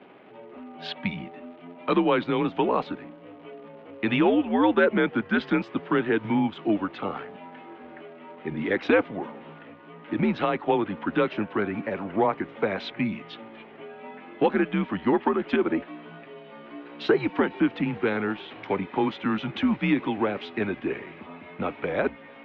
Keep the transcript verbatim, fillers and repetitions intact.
Speed, otherwise known as velocity. In the old world, that meant the distance the printhead moves over time. In the X F world, it means high-quality production printing at rocket-fast speeds. What can it do for your productivity? Say you print fifteen banners, twenty posters, and two vehicle wraps in a day. Not bad.